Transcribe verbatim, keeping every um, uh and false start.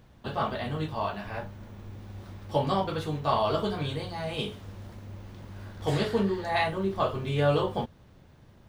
เมื่อก่อนเป็น annual report นะครับผมต้องไปประชุมต่อแล้วคุณทำอย่างนี้ได้ไงผมให้คุณดูแล annual report คนเดียวแล้วผม